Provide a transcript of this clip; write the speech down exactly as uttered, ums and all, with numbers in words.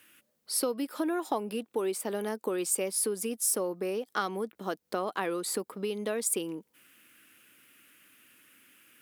ছবিখনৰ সংগীত পৰিচালনা কৰিছে সুজিত চৌবে, আমোদ ভট্ট আৰু সুখবিন্দৰ সিং।